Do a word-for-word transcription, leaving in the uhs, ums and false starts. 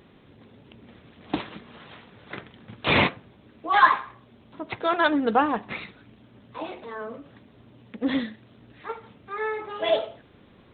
What? What's going on in the box? I don't know. Wait.